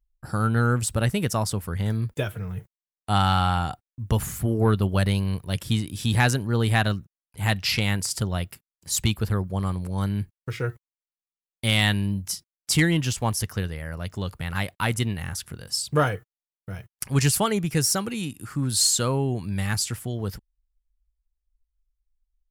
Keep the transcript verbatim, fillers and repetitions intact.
her nerves, but I think it's also for him. Definitely. Uh, before the wedding, like he he hasn't really had a had chance to like speak with her one on one. For sure. And Tyrion just wants to clear the air. Like, look, man, I, I didn't ask for this. Right. Right. Which is funny because somebody who's so masterful with